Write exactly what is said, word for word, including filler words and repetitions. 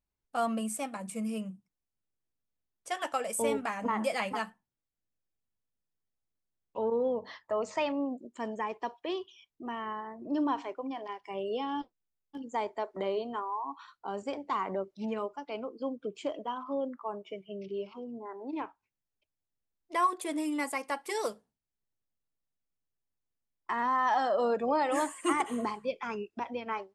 Ờ, mình xem bản truyền hình. Chắc là cậu lại xem Ồ, bản bạn điện ảnh bạn à? ồ, tớ xem phần dài tập ý, mà nhưng mà phải công nhận là cái uh, dài tập đấy nó uh, diễn tả được nhiều các cái nội dung từ truyện ra hơn, còn truyền hình thì hơi ngắn nhỉ. Đâu, truyền hình là dài tập chứ. À ờ ờ đúng rồi đúng rồi. À bản điện ảnh, bản điện ảnh